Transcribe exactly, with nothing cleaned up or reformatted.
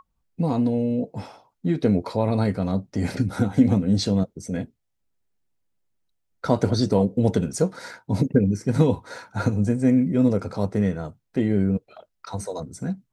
まあ、あの、言うても変わらないかなっていうのが今の印象なんですね。変わってほしいとは思ってるんですよ。思ってるんですけど、あの、全然世の中変わってねえなっていう感想なんですね。